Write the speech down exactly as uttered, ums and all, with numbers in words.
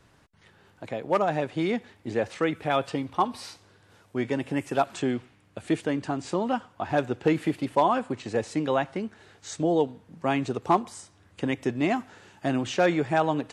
Okay, what I have here is our three Power Team pumps. We're going to connect it up to a fifteen tonne cylinder. I have the P fifty-five, which is our single acting, smaller range of the pumps connected now, and it will show you how long it